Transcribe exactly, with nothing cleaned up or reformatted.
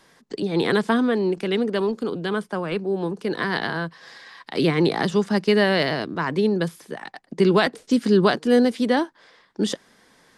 يعني أنا فاهمة إن كلامِك ده ممكن قدّام أستوعبه وممكن أ أ يعني أشوفها كده بعدين، بس دلوقتي في الوقت اللي أنا فيه ده مش